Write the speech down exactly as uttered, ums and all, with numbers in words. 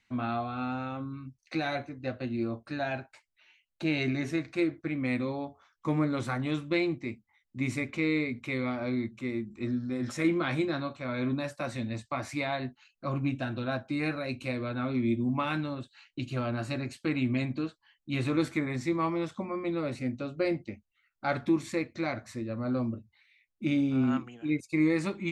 llamaba mm, Clark, de apellido Clark, que él es el que primero, como en los años veinte dice que, que, va- que él, él se imagina, ¿no? Que va a haber una estación espacial orbitando la Tierra y que ahí van a vivir humanos y que van a hacer experimentos, y eso lo escribe sí, más o menos como en mil novecientos veinte. Arthur C. Clarke se llama el hombre. Ah, Y, mira. y escribe eso, y